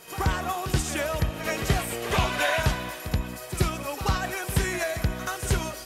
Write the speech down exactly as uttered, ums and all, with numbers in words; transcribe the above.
Ride on the ship and just go there to the Y M C A. I'm sure